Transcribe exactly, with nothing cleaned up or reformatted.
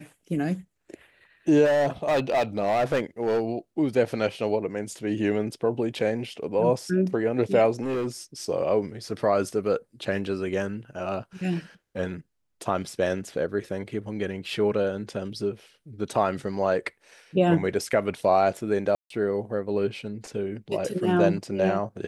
you know. Yeah, I, I don't know. I think, well, the definition of what it means to be human's probably changed over the last mm-hmm. three hundred thousand yeah. years. So I wouldn't be surprised if it changes again. Uh, yeah. And time spans for everything keep on getting shorter in terms of the time from like yeah. when we discovered fire to the Industrial Revolution to like to from now. then to yeah. now.